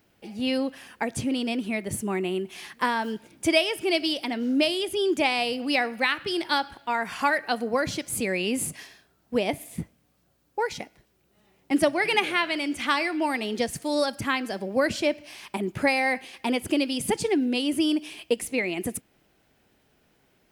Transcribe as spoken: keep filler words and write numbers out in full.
You are tuning in here this morning. Um, today is going to be an amazing day. We are wrapping up our Heart of Worship series with worship. And so we're going to have an entire morning just full of times of worship and prayer, and it's going to be such an amazing experience. It's